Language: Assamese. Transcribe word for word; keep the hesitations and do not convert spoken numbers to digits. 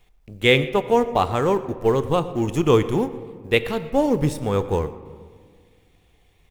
গেংটকৰ পাহাৰৰ ওপৰত হোৱা সূৰ্যোদয়টো দেখাত বৰ বিস্ময়কৰ।